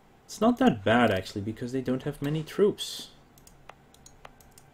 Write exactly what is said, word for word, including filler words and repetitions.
It's not that bad, actually, because they don't have many troops.